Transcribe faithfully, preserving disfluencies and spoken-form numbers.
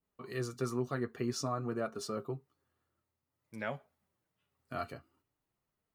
is it? Does it look like a peace sign without the circle? No. Okay.